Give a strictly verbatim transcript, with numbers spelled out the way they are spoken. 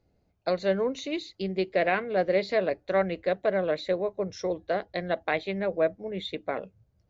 Els anuncis indicaran l'adreça electrònica per a la seua consulta en la pàgina web municipal.